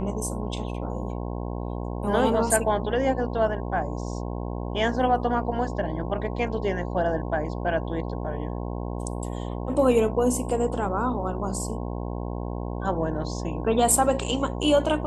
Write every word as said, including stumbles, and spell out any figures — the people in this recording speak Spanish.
Le dice muchacho a ella. No, y no, o sea, cuando tú le digas que tú te vas del país, ella no se lo va a tomar como extraño, porque ¿quién tú tienes fuera del país para tú irte para allá? No, porque yo le puedo decir que es de trabajo o algo así. Ah, bueno, sí. Pero ya sabe que, y, y otra cosa.